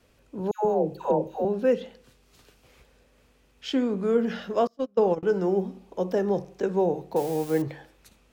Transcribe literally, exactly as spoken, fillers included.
våga over. Sjugul var så dårlig nå at jeg måtte våke over den.